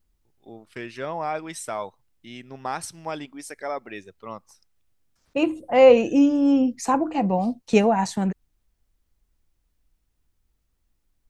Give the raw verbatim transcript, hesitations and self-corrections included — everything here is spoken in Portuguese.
O feijão, água e sal. E no máximo uma linguiça calabresa. Pronto. E, ei, e sabe o que é bom? Que eu acho uma